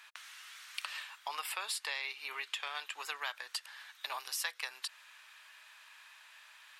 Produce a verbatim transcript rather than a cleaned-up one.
On the first day he returned with a rabbit, and on the second